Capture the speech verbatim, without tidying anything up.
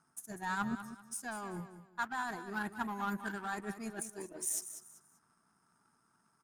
to them. So how about it? You want to come along for the ride with me? Let's do this.